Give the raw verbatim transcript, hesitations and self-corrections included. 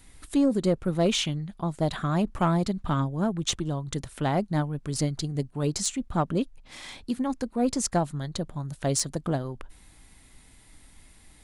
Feel the deprivation of that high pride and power which belonged to the flag, now representing the greatest republic, if not the greatest government upon the face of the globe.